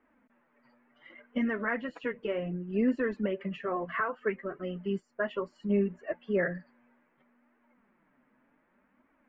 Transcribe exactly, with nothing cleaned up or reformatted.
In the registered game, users may control how frequently these special snoods appear.